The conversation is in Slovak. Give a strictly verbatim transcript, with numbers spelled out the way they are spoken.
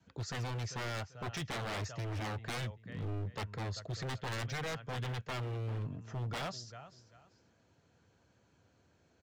ku sezóny sa počítalo aj s tým, že OK, tak skúsime to nadžerať, pôjdeme tam full gas.